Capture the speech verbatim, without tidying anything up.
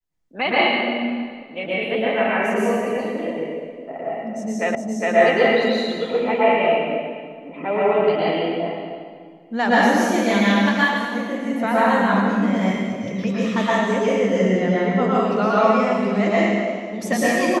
مات. يعني انت كان على اساس فبدأ كل حاجة يعني نحاول نقللها. لا بصي يعني انا في الحته دي فعلا عاملين آه، كميه حدادات اللي بيعملوها وبيطلعوا بيها فيديوهات ومسمينها